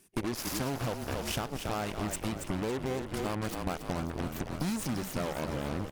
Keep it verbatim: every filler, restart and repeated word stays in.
It is so helpful. Shopify is a global commerce platform. It's easy to sell online.